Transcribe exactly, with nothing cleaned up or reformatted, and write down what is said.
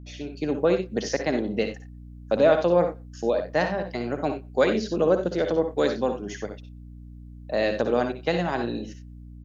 عشرين كيلو بايت بير سكند من الداتا، فده يعتبر في وقتها كان رقم كويس، ولغايه دلوقتي يعتبر كويس برضه مش وحش. آه طب لو هنتكلم على